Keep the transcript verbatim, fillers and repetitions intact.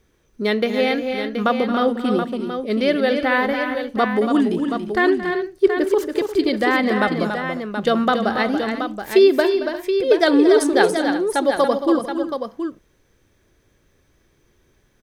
ñande heen mbabba mawkini e nder weltare mbabba wulli tan yimɓe fof keftini daane mbabba joom mbabba ari fiiba fiigal musgal sabu koɓa hul